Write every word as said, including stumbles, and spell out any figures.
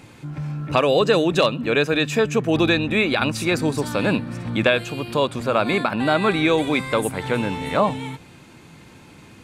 바로 어제 오전 열애설이 최초 보도된 뒤 양측의 소속사는 이달 초부터 두 사람이 만남을 이어오고 있다고 밝혔는데요.